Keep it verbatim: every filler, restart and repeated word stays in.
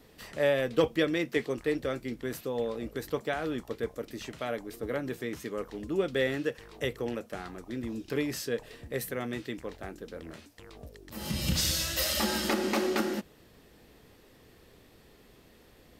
Eh, doppiamente contento anche in questo, in questo caso di poter partecipare a questo grande festival con due band e con la Tama, quindi un tris estremamente importante per me.